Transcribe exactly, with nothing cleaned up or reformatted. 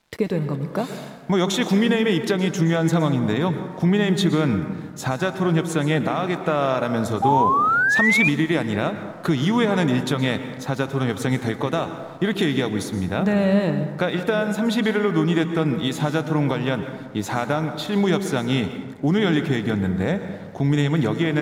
어떻게 된 겁니까? 뭐 역시 국민의힘의 입장이 중요한 상황인데요. 국민의힘 측은 사자 토론 협상에 나가겠다라면서도 삼십일 일이 아니라 그 이후에 하는 일정에 사자 토론 협상이 될 거다 이렇게 얘기하고 있습니다. 네. 그러니까 일단 삼십일 일로 논의됐던 이 사자 토론 관련 이 사당 실무 협상이 오늘 열릴 계획이었는데 국민의힘은 여기에는